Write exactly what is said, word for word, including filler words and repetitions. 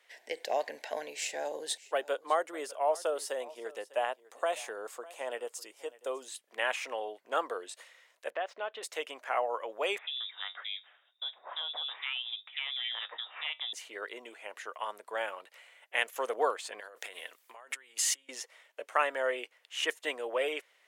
the dog and pony shows. Right, but Marjorie is also saying here that that pressure for candidates to hit those national numbers, that that's not just taking power away from here in New Hampshire on the ground, and for the worse, in her opinion. Marjorie sees the primary shifting away